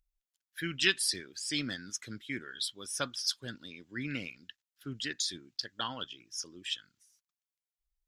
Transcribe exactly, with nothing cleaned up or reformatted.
Fujitsu Siemens Computers was subsequently renamed Fujitsu Technology Solutions.